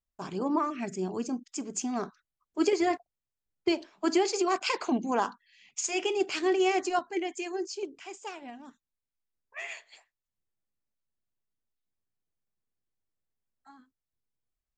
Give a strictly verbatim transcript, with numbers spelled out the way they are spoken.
耍流氓还是怎样，我已经记不清了。我就觉得，对，我觉得这句话太恐怖了，谁跟你谈个恋爱就要奔着结婚去，太吓人了。啊！